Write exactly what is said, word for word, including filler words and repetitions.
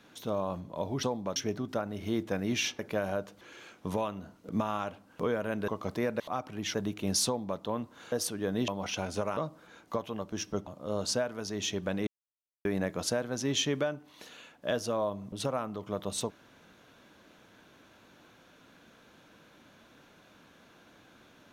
A húszomban svéd utáni héten is tekelhet, van már olyan rendekokat érdekel. április hetedikén szombaton lesz ugyanis almasság zaránda, katonapüspök a szervezésében és őinek a szervezésében. Ez a zarándoklat a szok